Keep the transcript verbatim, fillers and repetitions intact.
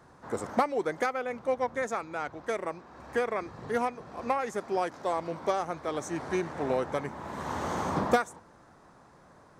Mä muuten kävelen koko kesän nää, kun kerran, kerran ihan naiset laittaa mun päähän tällaisia pimpuloita, niin tästä